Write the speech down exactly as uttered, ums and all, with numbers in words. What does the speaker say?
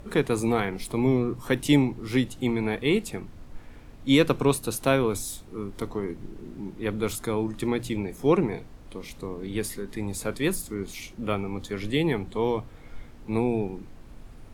это знаем, что мы хотим жить именно этим, и это просто ставилось в такой, я бы даже сказал, ультимативной форме, то, что если ты не соответствуешь данным утверждениям, то, ну,